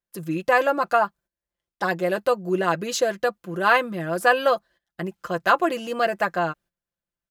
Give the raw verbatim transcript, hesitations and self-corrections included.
वीट आयलो म्हाका. तागेलो तो गुलाबी शर्ट पुराय म्हेळो जाल्लो आनी खतां पडिल्लीं मरे ताका.